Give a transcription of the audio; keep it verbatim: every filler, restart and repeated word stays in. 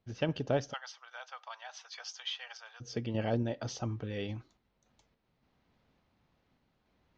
Затем Китай строго соблюдает и выполняет соответствующие резолюции Генеральной Ассамблеи.